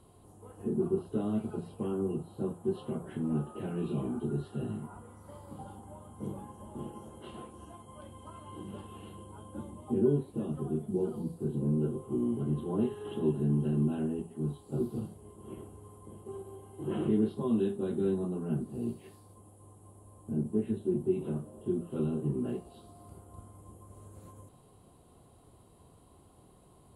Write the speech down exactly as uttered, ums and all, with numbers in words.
It was the start of a spiral of self-destruction that carries on to this day. It all started at Walton Prison in Liverpool when his wife told him their marriage was over. He responded by going on the rampage and viciously beat up two fellow inmates.